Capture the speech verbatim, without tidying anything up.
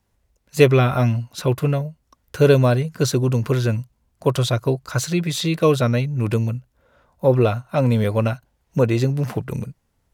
जेब्ला आं सावथुनाव धोरोमारि गोसोगुदुंफोरजों गथ'साखौ खास्रि-बिस्रि गावजानाय नुदोंमोन, अब्ला आंनि मेगना मोदैजों बुंफबदोंमोन।